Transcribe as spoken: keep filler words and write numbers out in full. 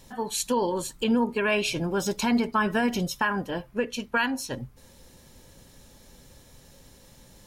Store's inauguration was attended by Virgin's founder, Richard Branson.